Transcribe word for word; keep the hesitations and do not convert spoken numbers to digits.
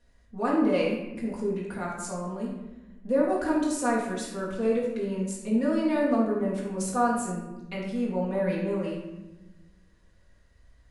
One day, concluded Kraft solemnly, there will come to Cypher's for a plate of beans a millionaire lumberman from Wisconsin, and he will marry Millie.